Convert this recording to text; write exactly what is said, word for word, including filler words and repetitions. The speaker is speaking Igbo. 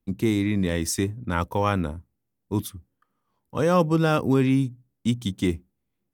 nke iri na ise na-akọwa na otu onye ọbụla nwere ikike